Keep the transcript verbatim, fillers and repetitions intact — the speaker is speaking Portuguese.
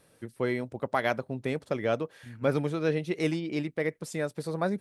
foi um pouco apagada com o tempo, tá ligado? Uhum. Mas o Museu da Gente, ele, ele pega, tipo assim, as pessoas mais